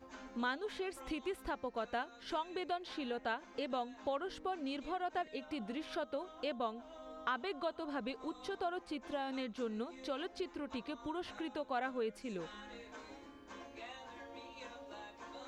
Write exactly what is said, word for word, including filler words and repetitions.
মানুষের স্থিতিস্থাপকতা, সংবেদনশীলতা এবং পরস্পর নির্ভরতার একটি দৃশ্যত এবং আবেগগতভাবে উচ্চতর চিত্রায়নের জন্য চলচ্চিত্রটিকে পুরস্কৃত করা হয়েছিল।